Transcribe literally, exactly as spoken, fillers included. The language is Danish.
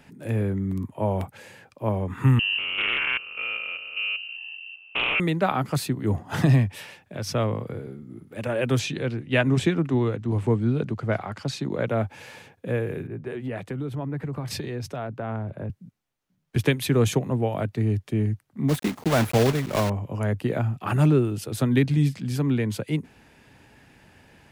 Øhm, og og hmm, mindre aggressiv jo. altså, øh, er der, er du, er det, ja, nu siger du, du, at du har fået at vide, at du kan være aggressiv. Er der, øh, ja, det lyder som om, der kan du godt se, at der, der er bestemte situationer, hvor at det, det måske kunne være en fordel at, at reagere anderledes, og sådan lidt lig, ligesom læne sig ind